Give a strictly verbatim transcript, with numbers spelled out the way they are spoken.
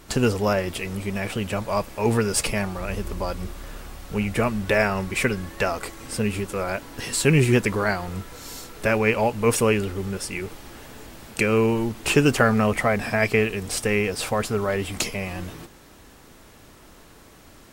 to this ledge, and you can actually jump up over this camera and hit the button. When you jump down, be sure to duck as soon as you hit that. As soon as you hit the ground, that way all both the lasers will miss you. Go to the terminal, try and hack it, and stay as far to the right as you can.